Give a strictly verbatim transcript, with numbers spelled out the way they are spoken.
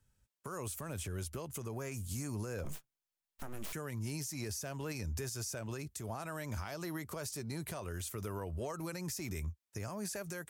Burrow's furniture is built for the way you live. From ensuring easy assembly and disassembly to honoring highly requested new colors for their award-winning seating, they always have their